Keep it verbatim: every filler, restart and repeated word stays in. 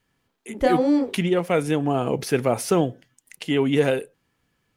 Então... Eu queria fazer uma observação que eu ia